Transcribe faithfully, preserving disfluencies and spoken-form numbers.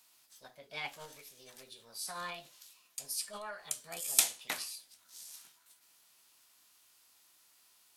Flip it back over to the original side and score a break on the piece.